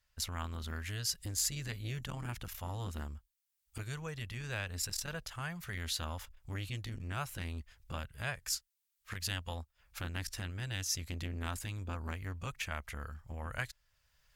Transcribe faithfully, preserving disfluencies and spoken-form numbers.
around those urges and see that you don't have to follow them. A good way to do that is to set a time for yourself where you can do nothing but X. For example, for the next ten minutes, you can do nothing but write your book chapter or X.